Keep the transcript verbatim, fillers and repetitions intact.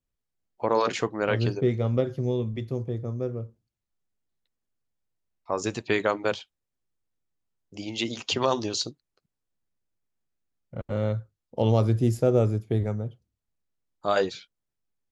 Oraları çok merak Hazreti ediyorum. Peygamber kim oğlum? Bir ton peygamber var. Hazreti Peygamber deyince ilk kimi anlıyorsun? Ha. Oğlum Hazreti İsa da Hazreti Peygamber. Hayır.